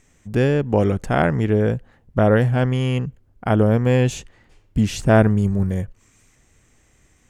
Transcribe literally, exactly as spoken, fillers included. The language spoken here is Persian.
ده بالاتر میره، برای همین علائمش بیشتر میمونه.